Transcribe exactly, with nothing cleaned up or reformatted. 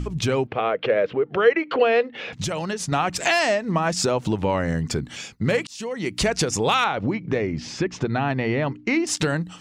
of Joe podcast with Brady Quinn, Jonas Knox, and myself, LeVar Arrington. Make sure you catch us live weekdays, six to nine a.m. Eastern